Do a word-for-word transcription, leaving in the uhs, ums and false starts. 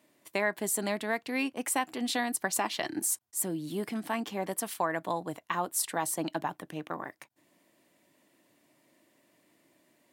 Therapists in their directory accept insurance for sessions, so you can find care that's affordable without stressing about the paperwork.